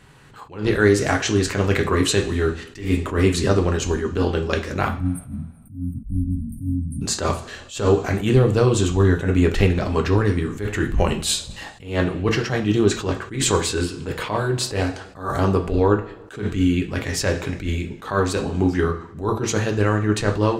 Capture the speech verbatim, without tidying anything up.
One of the areas actually is kind of like a gravesite where you're digging graves. The other one is where you're building like an and stuff. So on either of those is where you're going to be obtaining a majority of your victory points. And what you're trying to do is collect resources. The cards that are on the board could be, like I said, could be cards that will move your workers ahead that are on your tableau.